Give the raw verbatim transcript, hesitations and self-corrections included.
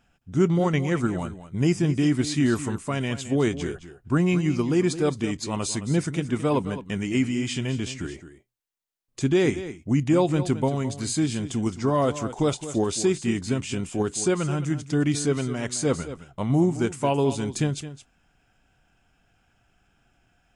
Good morning, everyone. Nathan Davis here from Finance Voyager, bringing you the latest updates on a significant development in the aviation industry. Today, we delve into Boeing's decision to withdraw its request for a safety exemption for its seven thirty-seven MAX seven, a move that follows intense